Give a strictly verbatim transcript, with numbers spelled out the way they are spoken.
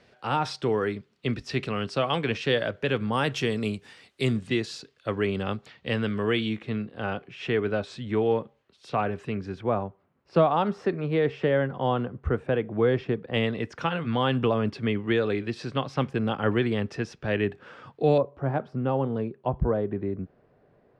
our story in particular. And so I'm going to share a bit of my journey in this arena. And then Marie, you can uh, share with us your side of things as well. So I'm sitting here sharing on prophetic worship, and it's kind of mind-blowing to me, really. This is not something that I really anticipated or perhaps knowingly operated in.